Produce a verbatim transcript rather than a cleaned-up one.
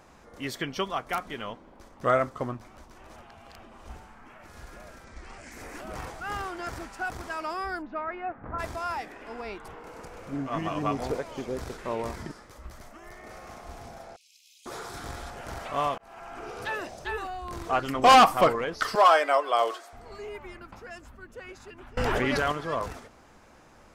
You can jump that gap, you know. Right, I'm coming. Oh, not so tough without arms, are you? High five. Oh wait. You really uh, need to activate the power. Oh. I don't know what oh, the power is. Crying out loud. Levian of transportation. Are you down as well?